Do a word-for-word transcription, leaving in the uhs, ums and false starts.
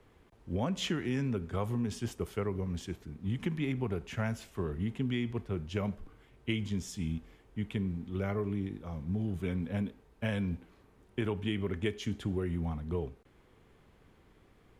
Once you're in the government system, the federal government system, you can be able to transfer, you can be able to jump agency, you can laterally uh, move, and, and, and it'll be able to get you to where you want to go.